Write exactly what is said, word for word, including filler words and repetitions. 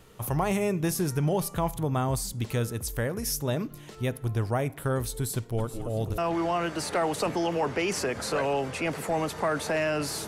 For my hand, this is the most comfortable mouse because it's fairly slim, yet with the right curves to support all the... Uh, we wanted to start with something a little more basic, so G M Performance Parts has